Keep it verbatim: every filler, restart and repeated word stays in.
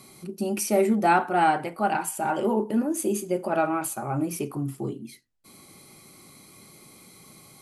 Eu tinha que se ajudar para decorar a sala. Eu, eu não sei se decoraram a sala, nem sei como foi isso.